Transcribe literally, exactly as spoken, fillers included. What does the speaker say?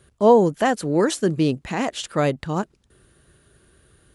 "Oh, that's worse than being patched," cried Tot.